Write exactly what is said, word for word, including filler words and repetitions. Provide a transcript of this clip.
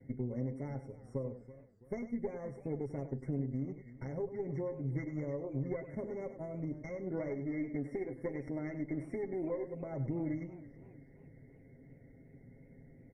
people and it's awesome. So thank you guys for this opportunity. I hope you enjoyed the video. We are coming up on the end right here. You can see the finish line. You can see me waving my booty.